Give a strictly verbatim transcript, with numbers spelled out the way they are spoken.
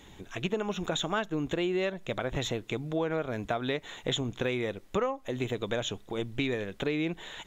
Aquí tenemos un caso más de un trader que parece ser que bueno, es rentable, es un trader pro, él dice que opera su, vive del trading